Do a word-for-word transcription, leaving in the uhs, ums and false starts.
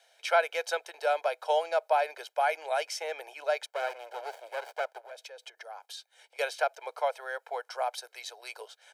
try to get something done by calling up Biden because Biden likes him and he likes Biden. You go, listen, you got to stop the Westchester drops. You got to stop the MacArthur Airport drops of these illegals.